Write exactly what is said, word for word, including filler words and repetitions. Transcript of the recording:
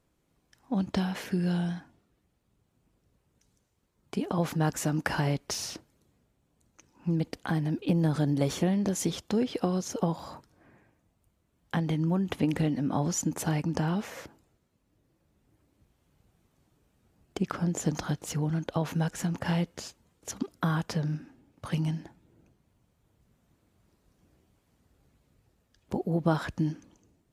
und dafür die Aufmerksamkeit mit einem inneren Lächeln, das sich durchaus auch an den Mundwinkeln im Außen zeigen darf, die Konzentration und Aufmerksamkeit zum Atem bringen. Beobachten,